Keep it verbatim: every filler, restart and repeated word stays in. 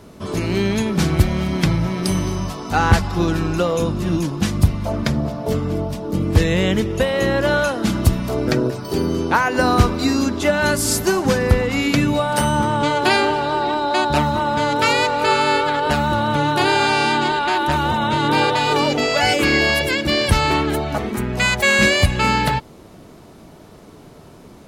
Mm-hmm. I couldn't love you any better. I love you just the way you are. Wait.